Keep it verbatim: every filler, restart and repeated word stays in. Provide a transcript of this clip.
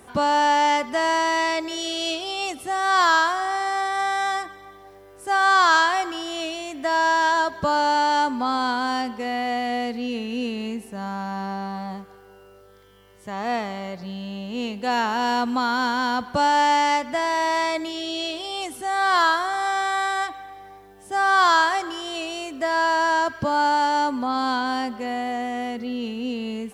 ಪದ ನೀ ಸಾ ಸಾ ನೀ ದ ಪ ಮ ಗ ರಿ ಸಾ ಸ ರಿ ಗ ಮ ಪದ ನೀ ಸಾ ಸಾ ನೀ ದ ಪ ಮ ಗ ರಿ